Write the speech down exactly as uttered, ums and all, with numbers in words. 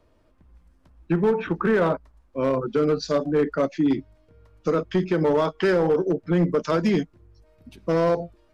जी बहुत शुक्रिया जनरल साहब ने काफी तरक्की के मौके और ओपनिंग बता दिए।